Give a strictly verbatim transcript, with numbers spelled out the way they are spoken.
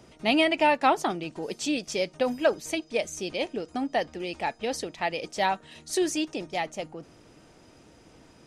နိုင်ငံတကာခေါင်းဆောင်တွေကိုအကြီးအကျယ်တုန်လှုပ်စိတ်ပျက်စေတယ်လို့သုံးသပ်သူတွေကပြောဆိုထားတဲ့အကြောင်းစူးစီးတင်ပြချက်ကို